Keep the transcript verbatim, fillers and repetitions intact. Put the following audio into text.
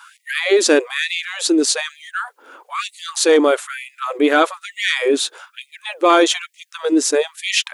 Rays and man-eaters in the same order? Well, I can't say, my friend. On behalf of the rays, I wouldn't advise you to put them in the same fish tank.